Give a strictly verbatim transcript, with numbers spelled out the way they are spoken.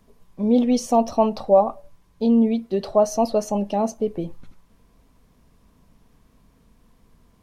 mille huit cent trente-trois, in-huit de trois cent soixante-quinze pp.